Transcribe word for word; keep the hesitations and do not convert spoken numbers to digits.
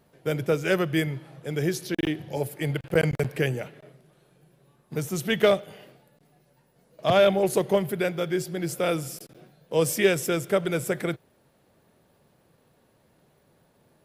than it has ever been in the history of independent Kenya. Mister Speaker, I am also confident that this minister's or C S S cabinet secretary